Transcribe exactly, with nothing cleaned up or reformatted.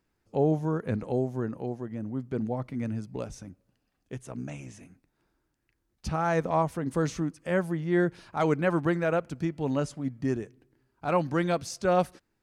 Over and over and over again, we've been walking in his blessing. It's amazing. Tithe, offering, first fruits every year. I would never bring that up to people unless we did it. I don't bring up stuff